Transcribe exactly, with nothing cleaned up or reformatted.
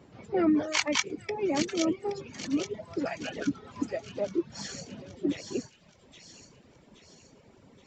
Sama adik saya pun tuan dalam surat tadi. Lagi.